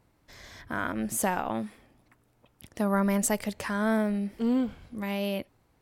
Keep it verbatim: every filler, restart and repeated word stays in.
Um, so the romance that could come, mm. right?